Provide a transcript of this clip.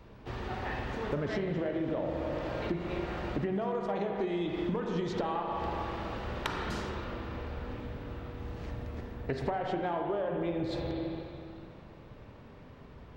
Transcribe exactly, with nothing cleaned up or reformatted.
The machine's ready to go. If you notice, I hit the emergency stop. It's flashing now red, means